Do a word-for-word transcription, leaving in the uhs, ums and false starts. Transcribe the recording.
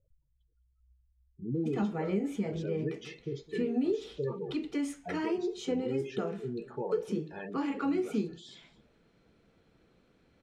Auf Valencia direkt. Für mich gibt es kein schöneres Dorf. Und Sie, woher kommen Sie?